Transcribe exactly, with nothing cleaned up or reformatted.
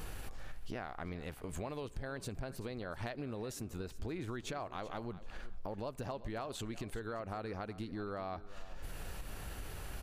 yeah, I mean, if, if one of those parents in Pennsylvania are happening to listen to this, please reach out. I, I would I would love to help you out so we can figure out how to how to get your uh,